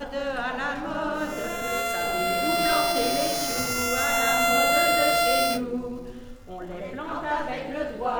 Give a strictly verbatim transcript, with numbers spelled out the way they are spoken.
À la mode, savez-vous planter les choux? À la mode de chez nous, on les plante avec le doigt.